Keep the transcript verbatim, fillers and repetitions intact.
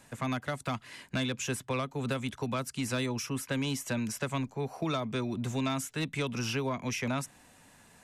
Stefana Krafta. Najlepszy z Polaków Dawid Kubacki zajął szóste miejsce. Stefan Kuchula był dwunasty, Piotr Żyła osiemnasty.